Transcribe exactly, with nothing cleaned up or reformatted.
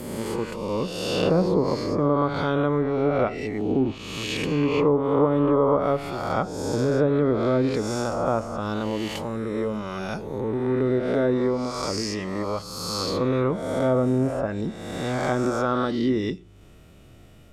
Tasooka kusimba makanda mu bibuga ebikulu ekitundu ky'obuvanjuba bwa Africa omuzannyo bwe gwali tegunnasaasaana mu bitundu by'omunda oluguudo lw'eggaali y'omukka luzimbibwa. Amasomero g'Abaminsani n'enkambi z'amagye